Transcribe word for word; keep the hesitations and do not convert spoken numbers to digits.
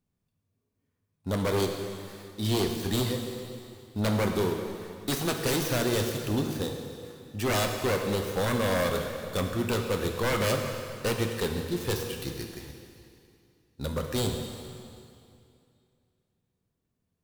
Number ایک یہ free ہے، نمبر دو اس میں کئی سارے ایسے ٹولز ہیں جو آپ کو اپنے فون اور کمپیوٹر پر ریکارڈ اور ایڈٹ کرنے کی فیسلٹی دیتے ہیں۔ نمبر تین